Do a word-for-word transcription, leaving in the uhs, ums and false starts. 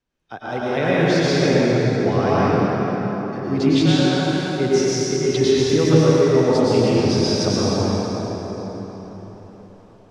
I, I understand why we teach that. It's, it just feels like it almost leads to some